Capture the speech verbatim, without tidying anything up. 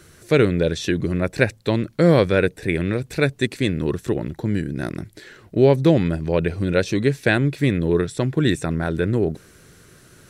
för under tjugohundratretton över trehundratrettio kvinnor från kommunen. Och av dem var det etthundratjugofem kvinnor som polisanmälde någon.